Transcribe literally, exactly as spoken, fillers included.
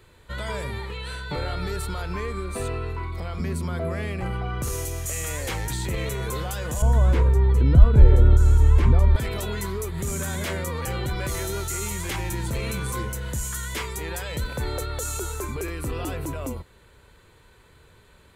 But I miss my niggas, and I miss my granny, and shit, life hard, you know that. Don't think that we look good out here and we make it look easy, that it's easy. It ain't, but it's life though.